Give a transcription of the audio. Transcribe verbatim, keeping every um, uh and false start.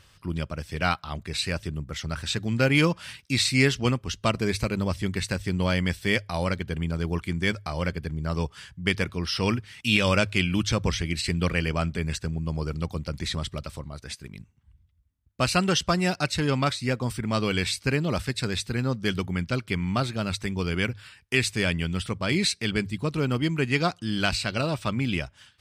Clooney aparecerá, aunque sea haciendo un personaje secundario, y si es, bueno, pues parte de esta renovación que está haciendo A M C ahora que termina The Walking Dead, ahora que ha terminado Better Call Saul y ahora que lucha por seguir siendo relevante en este mundo moderno con tantísimas plataformas de streaming. Pasando a España, H B O Max ya ha confirmado el estreno, la fecha de estreno del documental que más ganas tengo de ver este año en nuestro país. El veinticuatro de noviembre llega La Sagrada Familia,